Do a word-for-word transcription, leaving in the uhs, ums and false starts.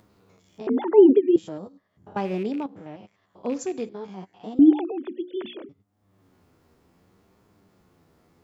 Another individual, by the name of Greg, also did not have any identification.